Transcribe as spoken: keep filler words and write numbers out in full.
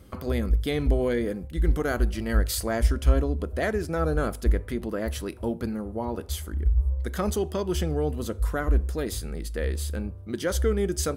Monopoly on the Game Boy, and you can put out a generic slasher title, but that is not enough to get people to actually open their wallets for you. The console publishing world was a crowded place in these days, and Majesco needed something